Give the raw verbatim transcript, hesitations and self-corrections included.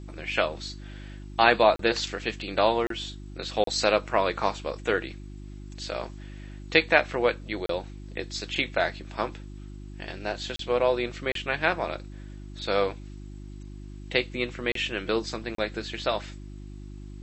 on their shelves. I bought this for fifteen dollars. This whole setup probably cost about thirty dollars. So, take that for what you will. It's a cheap vacuum pump, and that's just about all the information I have on it. So, take the information and build something like this yourself.